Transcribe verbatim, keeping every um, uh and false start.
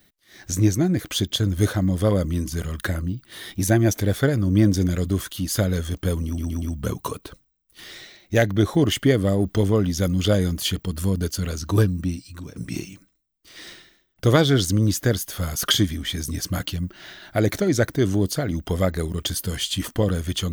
Z nieznanych przyczyn wyhamowała między rolkami i zamiast refrenu międzynarodówki salę wypełnił bełkot. Jakby chór śpiewał, powoli zanurzając się pod wodę coraz głębiej i głębiej. Towarzysz z ministerstwa skrzywił się z niesmakiem, ale ktoś z aktywu ocalił powagę uroczystości, w porę wyciągnął